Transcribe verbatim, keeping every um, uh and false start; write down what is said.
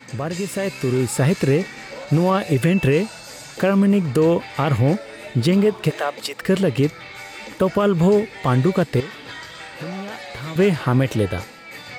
ᱵᱟᱨᱜᱮᱥᱟᱭ ᱛᱩᱨᱩᱭ ᱥᱟᱹᱦᱤᱛ ᱨᱮ ᱱᱚᱣᱟ ᱤᱵᱷᱮᱱᱴ ᱨᱮ ᱠᱨᱟᱢᱱᱤᱠ ᱫᱚ ᱟᱨᱦᱚᱸ ᱡᱮᱜᱮᱫ ᱠᱷᱮᱛᱟᱵ ᱡᱤᱛᱠᱟᱹᱨ ᱞᱟᱹᱜᱤᱫ ᱴᱳᱯᱟᱞᱵᱷᱳ ᱯᱟᱹᱰᱩ ᱠᱟᱛᱮ ᱩᱱᱤᱭᱟᱜ ᱴᱷᱟᱣᱮ ᱦᱟᱢᱮᱴ ᱞᱮᱫᱟ ᱾